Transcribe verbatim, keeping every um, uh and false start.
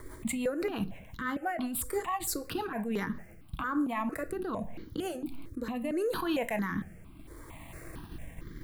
ᱡᱤᱭᱚᱱ ᱨᱮ ᱟᱭᱢᱟ ᱨᱟᱹᱥᱠᱟᱹ ᱟᱨ ᱥᱩᱠᱷᱮᱢ ᱟᱹᱜᱩᱭᱟ᱾ ᱟᱢ ᱧᱟᱢ ᱠᱟᱛᱮ ᱫᱚ ᱤᱧ ᱵᱷᱟᱜᱟᱱᱤᱧ ᱦᱩᱭ ᱟᱠᱟᱱᱟ।